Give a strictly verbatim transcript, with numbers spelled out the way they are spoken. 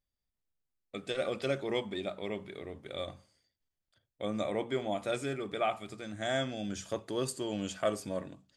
قلت لك قلت لك اوروبي، لا اوروبي اوروبي اه. قلنا اوروبي ومعتزل وبيلعب في توتنهام ومش خط وسط ومش حارس مرمى.